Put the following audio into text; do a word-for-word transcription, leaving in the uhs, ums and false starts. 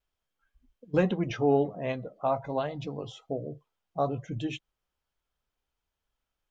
Ledwidge Hall and Archangelos Hall are the traditional